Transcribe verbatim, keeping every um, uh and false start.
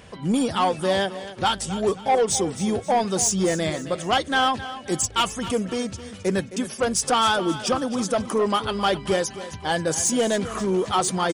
me out there that you will also view on the C N N. But right now, it's African Beat in a different style with Johnny Wisdom Nkrumah and my guest and the C N N crew as my